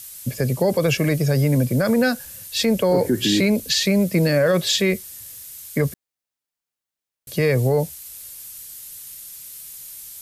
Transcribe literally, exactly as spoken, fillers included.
επιθετικό, οπότε σου λέει τι θα γίνει με την άμυνα, συν, το, όχι, όχι. συν, συν την ερώτηση η οποία και εγώ